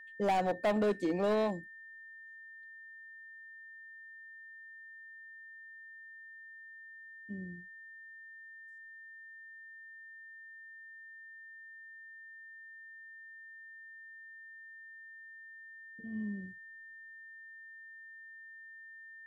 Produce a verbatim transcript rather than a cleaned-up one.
Là một công đôi chuyện luôn. Ừ. Ừ.